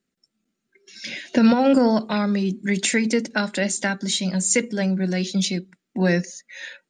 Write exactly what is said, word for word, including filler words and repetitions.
The Mongol army retreated after establishing a sibling relationship with